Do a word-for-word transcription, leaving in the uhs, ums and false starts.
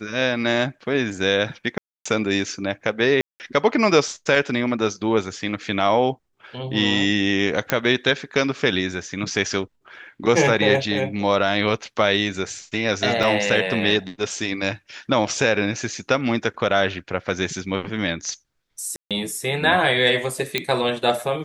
É, né? Pois é, fica pensando isso, né? Acabei. Acabou que não deu certo nenhuma das duas, assim, no final, Uhum. e acabei até ficando feliz, assim. Não sei se eu gostaria de morar em outro país, assim, às vezes dá um certo É, medo, assim, né? Não, sério, necessita muita coragem para fazer esses movimentos. sim, sim, não, e aí você fica longe da família,